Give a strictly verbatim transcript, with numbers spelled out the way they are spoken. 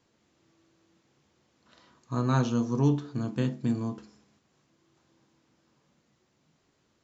она же врут на пять минут